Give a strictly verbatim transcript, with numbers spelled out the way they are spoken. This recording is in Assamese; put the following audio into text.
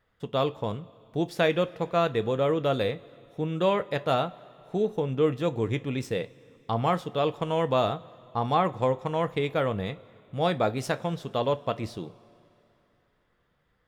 চোতালখন পূব ছাইডত থকা দেৱদাৰু ডালে সুন্দৰ এটা সু-সৌন্দৰ্য্য গঢ়ি তুলিছে আমাৰ চোতালখনৰ বা আমাৰ ঘৰখনৰ সেইকাৰণে মই বাগিচাখন চোতালত পাতিছোঁ